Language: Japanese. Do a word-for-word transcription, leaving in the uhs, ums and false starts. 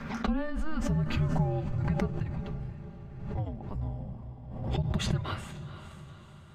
とりあえずその記録を抜けたっていうことでもうあのほっとしてます。